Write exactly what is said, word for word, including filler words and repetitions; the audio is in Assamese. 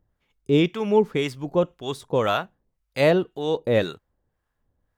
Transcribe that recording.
এইটো মোৰ ফেইচবুকত পোষ্ট কৰা এল. ও. এল